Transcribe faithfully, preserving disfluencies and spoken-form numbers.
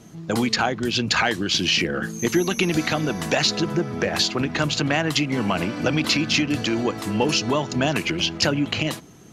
that we tigers and tigresses share. If you're looking to become the best of the best when it comes to managing your money, let me teach you to do what most wealth managers tell you can't